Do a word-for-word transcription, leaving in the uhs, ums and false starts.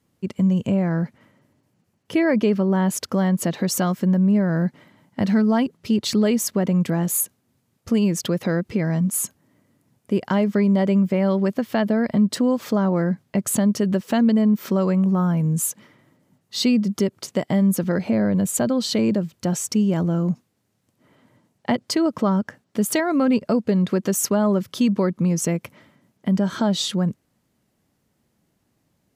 in the air. Kira gave a last glance at herself in the mirror, at her light peach lace wedding dress, pleased with her appearance. The ivory netting veil with a feather and tulle flower accented the feminine flowing lines. She'd dipped the ends of her hair in a subtle shade of dusty yellow. At two o'clock, the ceremony opened with the swell of keyboard music, and a hush went